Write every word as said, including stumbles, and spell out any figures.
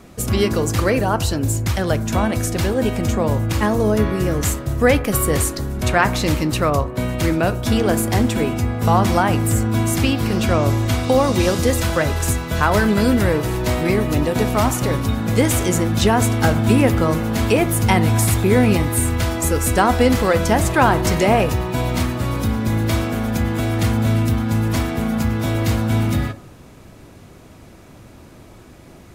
This vehicle's great options: electronic stability control, alloy wheels, brake assist, traction control, remote keyless entry, fog lights, speed control, four-wheel disc brakes, power moonroof, rear window defroster. This isn't just a vehicle, it's an experience. So stop in for a test drive today.